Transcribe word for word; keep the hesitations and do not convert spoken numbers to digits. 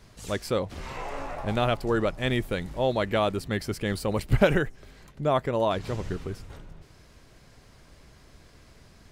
Like so. And not have to worry about anything. Oh my god, this makes this game so much better. Not gonna lie. Jump up here, please.